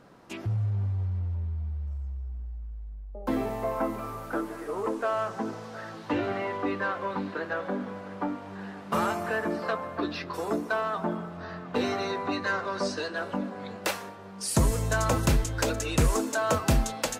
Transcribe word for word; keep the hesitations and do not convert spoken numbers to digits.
कभी रोता हूँ तेरे बिना ओ सनम, आकर सब कुछ खोता हूँ तेरे बिना ओ सनम। सोता हूँ कभी रोता हूँ